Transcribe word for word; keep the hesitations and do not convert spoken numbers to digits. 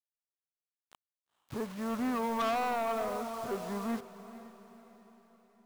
چجوری اومد چجوری